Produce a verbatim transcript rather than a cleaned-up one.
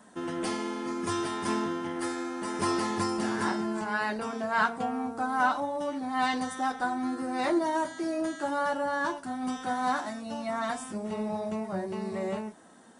Nangalon akong kaulan sa kanggalating karakang kaaya sunguan